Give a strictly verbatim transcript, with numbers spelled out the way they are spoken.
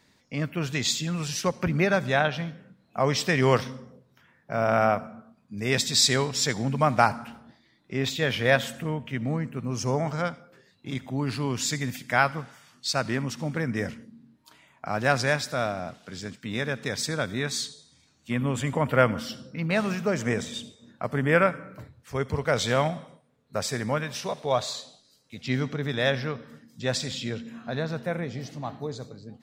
entre os destinos de sua primeira viagem ao exterior, uh, neste seu segundo mandato. Este é gesto que muito nos honra e cujo significado sabemos compreender. Aliás, esta, presidente Pinheiro, é a terceira vez que nos encontramos, em menos de dois meses. A primeira foi por ocasião da cerimônia de sua posse, que tive o privilégio de assistir. Aliás, até registro uma coisa, presidente.